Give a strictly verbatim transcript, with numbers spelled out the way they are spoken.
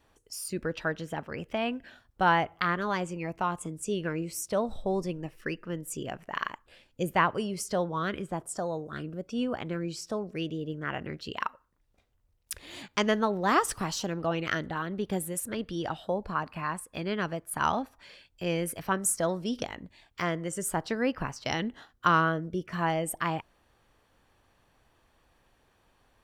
supercharges everything. But analyzing your thoughts and seeing, are you still holding the frequency of that? Is that what you still want? Is that still aligned with you? And are you still radiating that energy out? And then the last question I'm going to end on, because this might be a whole podcast in and of itself, is if I'm still vegan. And this is such a great question um, because I